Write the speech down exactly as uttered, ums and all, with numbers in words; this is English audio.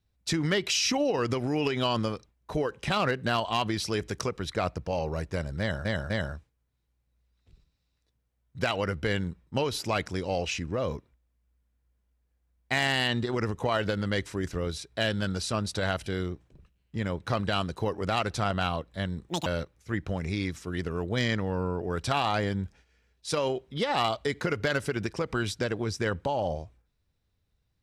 to make sure the ruling on the court counted. Now, obviously, if the Clippers got the ball right then and there, there, there, that would have been most likely all she wrote. And it would have required them to make free throws and then the Suns to have to, you know, come down the court without a timeout and a three-point heave for either a win or or a tie. And so, yeah, it could have benefited the Clippers that it was their ball.